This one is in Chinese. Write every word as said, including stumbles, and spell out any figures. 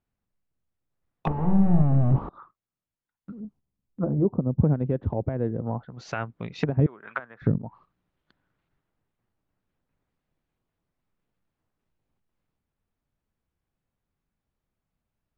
哦，那有可能碰上那些朝拜的人吗？什么三封？现在还有人干这事儿吗？